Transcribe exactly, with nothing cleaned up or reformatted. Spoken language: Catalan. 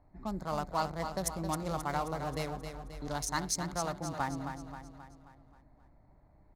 contra la qual ret testimoni la paraula de Déu, i la sang sempre l'acompanya.